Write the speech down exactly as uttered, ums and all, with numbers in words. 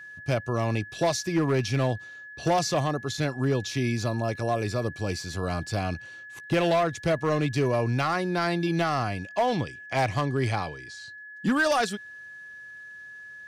pepperoni, plus the original, plus one hundred percent real cheese, unlike a lot of these other places around town. Get a large pepperoni duo, nine ninety-nine, only at Hungry Howie's. You realize we...